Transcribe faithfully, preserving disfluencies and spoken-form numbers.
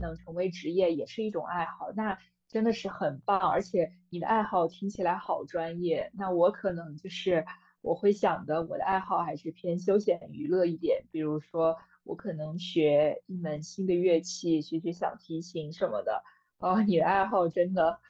能成为职业，也是一种爱好，那真的是很棒。而且你的爱好听起来好专业，那我可能就是我会想的，我的爱好还是偏休闲娱乐一点，比如说我可能学一门新的乐器，学学小提琴什么的。哦，你的爱好真的